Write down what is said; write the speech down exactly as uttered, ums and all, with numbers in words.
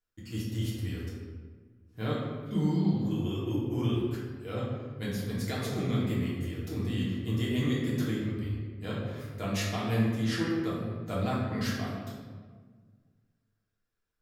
Wirklich dicht wird. Ja, ja, wenn's wenn's ganz unangenehm wird und ich in die Enge getrieben bin, ja, dann spannen die Schultern, der Nacken spannt.